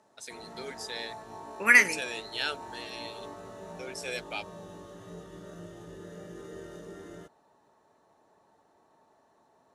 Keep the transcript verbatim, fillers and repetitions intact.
hacen un dulce, ¡Órale! Dulce de ñame, dulce de papa.